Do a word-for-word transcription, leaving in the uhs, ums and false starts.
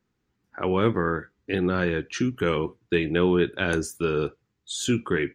However, in Ayacucho they know it as the "Sucre"